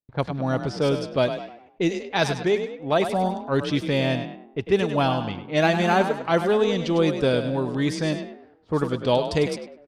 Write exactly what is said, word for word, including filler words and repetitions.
a couple more episodes, but it, as a big lifelong Archie fan, it didn't wow me. And I mean, I've I've really enjoyed the more recent sort of adult takes.